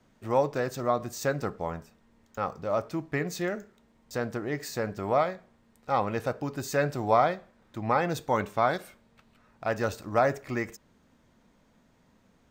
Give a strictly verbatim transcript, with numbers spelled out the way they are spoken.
rotates around its center point. Now there are two pins here, center X, center Y. Now, and if I put the center Y to minus zero point five, I just right clicked